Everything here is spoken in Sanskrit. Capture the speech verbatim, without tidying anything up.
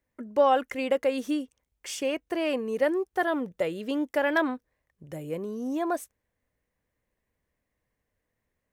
फ़ुट्बाल्क्रीडकैः क्षेत्रे निरन्तरं डैविङ्ग् करणं दयनीयम् अस्ति।